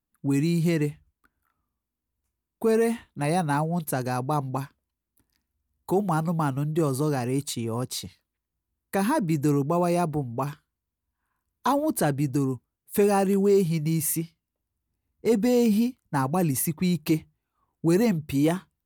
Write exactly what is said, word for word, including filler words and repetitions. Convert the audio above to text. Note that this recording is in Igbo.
were ihere, kwere na ya na anwụnta ga-agba mgba ka ụmụ anụmanụ ndị ọzọ ghara ịchị ya ọchị. Ka ha bidoro gbawa ya bụ mgba, anwụnta bidoro fegharịwa ehi n'isi, ebe ehi na-agbalịsikwa ike were mpi ya